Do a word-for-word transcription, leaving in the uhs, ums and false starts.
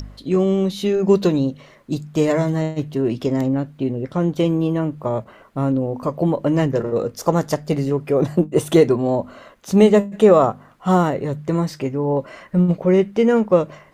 よん週ごとに行ってやらないといけないなっていうので、完全になんか、あの、囲ま、なんだろう、捕まっちゃってる状況なんですけれども、爪だけは、はい、やってますけど、でもこれってなんか、